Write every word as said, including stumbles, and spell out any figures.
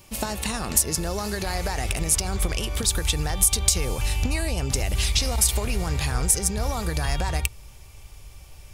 Five pounds, is no longer diabetic, and is down from eight prescription meds to two. Miriam did. She lost forty-one pounds, is no longer diabetic,